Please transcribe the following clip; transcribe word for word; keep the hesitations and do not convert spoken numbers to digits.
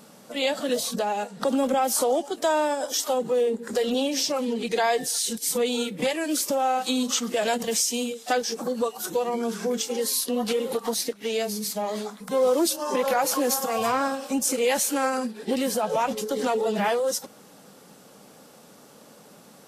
Приехали сюда поднабраться опыта, чтобы в дальнейшем играть свои первенства и чемпионат России. Также кубок скоро у нас будет через недельку после приезда сразу. Беларусь прекрасная страна, интересно. Были в зоопарке, тут нам понравилось.